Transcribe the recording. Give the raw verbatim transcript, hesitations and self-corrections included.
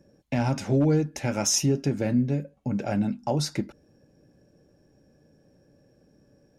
Er hat hohe terrassierte Wände und einen ausgeprägten